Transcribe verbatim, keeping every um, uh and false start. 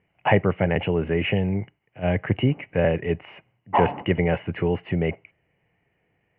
hyper-financialization uh, critique, that it's just giving us the tools to make